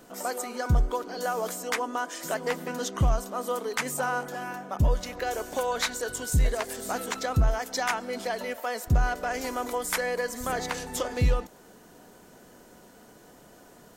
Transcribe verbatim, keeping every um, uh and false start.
Bathi yamagoda lawa kusiwa ma, got their fingers crossed, bazoreleasa. My O G got a Porsche, she's a two-seater. Bathu jump agacha, mentally fine, inspired by him, I'm gonna say it as much. Taught me your